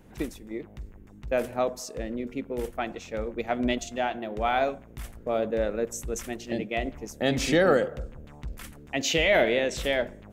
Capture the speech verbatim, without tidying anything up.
iTunes review. That helps uh, new people find the show. We haven't mentioned that in a while, but uh, let's let's mention and, it again. Cause and share people, it. And share, yes, share.